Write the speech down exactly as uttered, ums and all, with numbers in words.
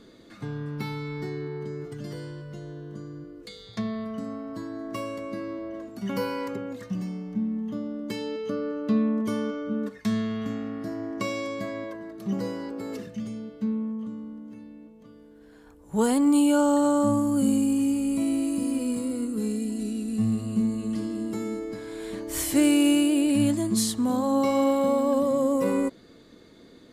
When you're weary, feeling small.